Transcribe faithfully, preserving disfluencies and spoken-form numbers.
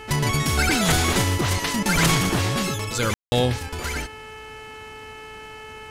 Is there a bowl?